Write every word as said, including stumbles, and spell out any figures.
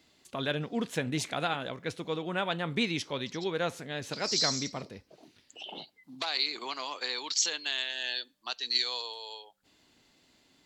taldearen urtzen diska da, aurkeztuko duguna, baina bi disko ditugu, beraz, zergatikan bi parte. Bai, bueno, e, urtzen e, maten dio